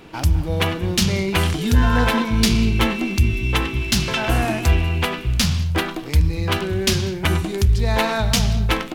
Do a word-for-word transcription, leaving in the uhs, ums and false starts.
I'm gonna make you love me uh, whenever you're down